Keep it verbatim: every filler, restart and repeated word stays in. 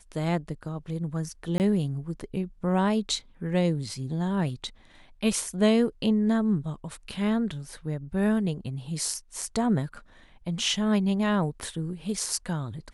that the goblin was glowing with a bright rosy light, as though a number of candles were burning in his stomach and shining out through his scarlet